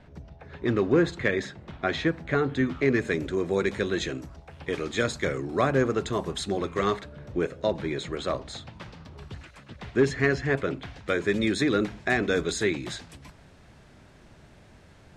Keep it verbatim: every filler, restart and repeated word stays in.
In the worst case, a ship can't do anything to avoid a collision. It'll just go right over the top of smaller craft with obvious results. This has happened both in New Zealand and overseas.